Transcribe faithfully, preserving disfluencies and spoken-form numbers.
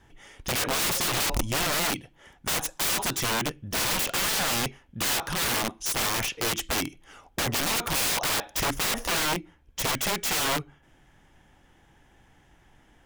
To get Legacy Health you need. That's altitude-i slash HP. Or give them a call at two five three, two two two,